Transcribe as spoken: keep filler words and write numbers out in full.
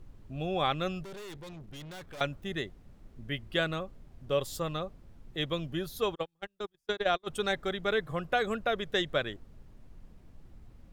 ମୁଁ ଆନନ୍ଦରେ ଏବଂ ବିନା କ୍ଳାନ୍ତିରେ ବିଜ୍ଞାନ, ଦର୍ଶନ ଏବଂ ବିଶ୍ୱବ୍ରହ୍ମାଣ୍ଡ ବିଷୟରେ ଆଲୋଚନା କରିବାରେ ଘଣ୍ଟା ଘଣ୍ଟା ବିତାଇପାରେ।